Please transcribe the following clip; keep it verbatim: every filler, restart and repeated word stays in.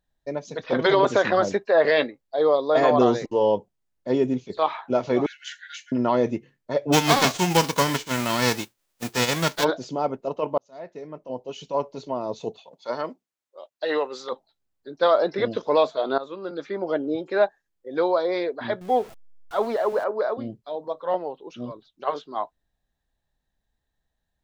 هي نفس الكتاب بتحب له بتحب مثلا خمس تسمعها له. ست اغاني، ايوه الله آه ينور عليك. بالظبط، هي دي الفكره. صح لا فيروز صح. مش مش من النوعيه دي. آه، وام اه كلثوم برضو كمان مش من النوعيه دي. انت يا اما بتقعد لا، تسمعها بالثلاث اربع ساعات، يا اما انت ما تقعدش تقعد تسمع صوتها، فاهم؟ ايوه بالظبط. انت انت جبت مم. الخلاصه. انا اظن ان في مغنيين كده اللي هو ايه مم. بحبه قوي قوي قوي قوي، مم. او بكرهه ما بطقوش مم. خالص، مش عاوز اسمعه.